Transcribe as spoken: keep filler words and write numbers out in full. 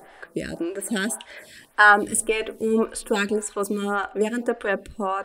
werden. Das heißt, ähm, es geht um Struggles, was man während der Prep hat,